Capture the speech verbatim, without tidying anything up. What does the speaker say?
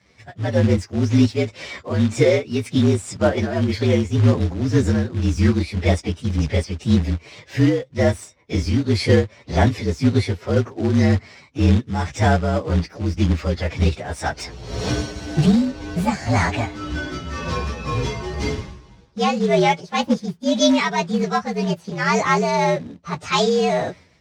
Wenn es gruselig wird. Und äh, jetzt ging es zwar in eurem Gespräch nicht nur um Grusel, sondern um die syrischen Perspektiven, die Perspektiven für das syrische Land, für das syrische Volk ohne den Machthaber und gruseligen Folterknecht Assad. Die Sachlage. Ja, lieber Jörg, ich weiß nicht, wie es dir ging, aber diese Woche sind jetzt final alle Partei...